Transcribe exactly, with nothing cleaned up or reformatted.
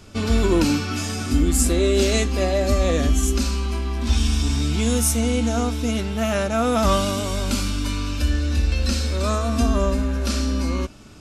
You say it best. You say nothing at all. Oh.